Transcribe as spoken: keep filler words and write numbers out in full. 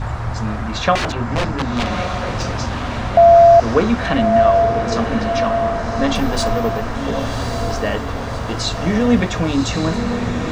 And these challenges are really, really unique places. The way you kind of know that something's a challenge, I mentioned this a little bit before, is that it's usually between two and